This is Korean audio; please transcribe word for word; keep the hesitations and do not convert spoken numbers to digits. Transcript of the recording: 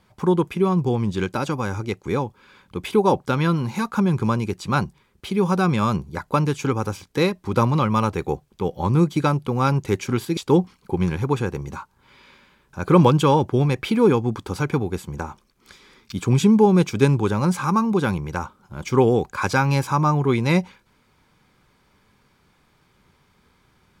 프로도 필요한 보험인지를 따져봐야 하겠고요. 또 필요가 없다면 해약하면 그만이겠지만 필요하다면 약관 대출을 받았을 때 부담은 얼마나 되고 또 어느 기간 동안 대출을 쓰기도 고민을 해보셔야 됩니다. 아, 그럼 먼저 보험의 필요 여부부터 살펴보겠습니다. 이 종신보험의 주된 보장은 사망보장입니다. 아, 주로 가장의 사망으로 인해